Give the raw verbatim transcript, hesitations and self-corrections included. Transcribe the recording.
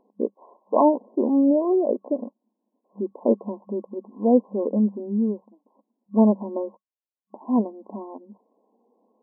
It's so humiliating, she protested with racial ingenuousness, one of her most telling charms.